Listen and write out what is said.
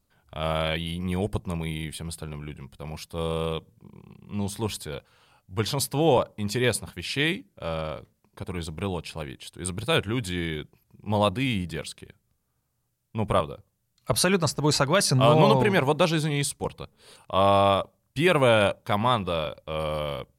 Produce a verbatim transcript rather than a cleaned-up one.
а, и неопытным, и всем остальным людям. Потому что, ну, слушайте, большинство интересных вещей, а, которые изобрело человечество, изобретают люди молодые и дерзкие. Ну, правда. Абсолютно с тобой согласен, но... А, ну, например, вот даже, извини, из спорта. А, первая команда а,